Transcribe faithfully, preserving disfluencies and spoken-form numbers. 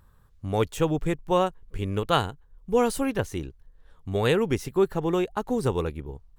মৎস্য বুফেত পোৱা ভিন্নতা বৰ আচৰিত আছিল! মই আৰু বেছিকৈ খাবলৈ আকৌ যাব লাগিব।